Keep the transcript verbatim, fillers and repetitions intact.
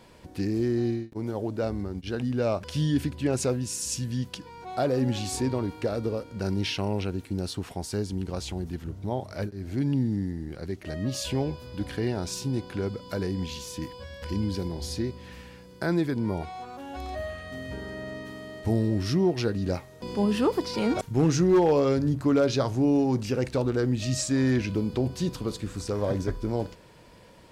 Honneur aux dames Jalila qui effectue un service civique à la M J C dans le cadre d'un échange avec une asso française Migration et Développement. Elle est venue avec la mission de créer un ciné-club à la M J C et nous annoncer un événement. Bonjour Jalila. Bonjour James. Bonjour euh, Nicolas Gervaux, directeur de la M J C. Je donne ton titre parce qu'il faut savoir exactement.